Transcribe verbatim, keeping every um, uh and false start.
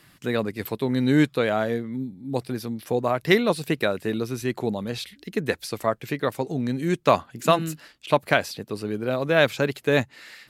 jeg hadde ikke fått ungen ut, og jeg måtte liksom få det her til, og så fikk jeg det til, og så sier kona mi, ikke depp så fælt, du fikk i hvert fall ungen ut da, ikke sant? Mm. Slapp keisersnitt og så videre, og det er i og for seg riktig.